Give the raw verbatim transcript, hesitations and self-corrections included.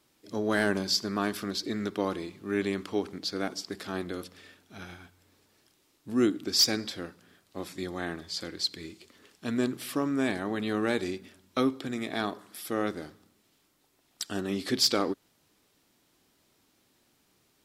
awareness, the mindfulness in the body, really important. So that's the kind of uh, root, the center of the awareness, so to speak. And then from there, when you're ready, opening it out further. And you could start with